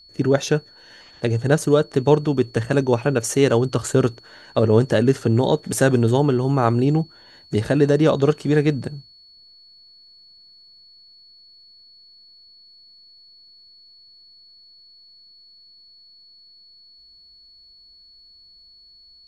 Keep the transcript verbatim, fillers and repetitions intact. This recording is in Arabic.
كتير وحشه، لكن في نفس الوقت برضه بتدخلك جوه حاله نفسيه لو انت خسرت، او لو انت قلت في النقط بسبب النظام اللي هم عاملينه، بيخلي ده ليه اضرار كبيره جدا.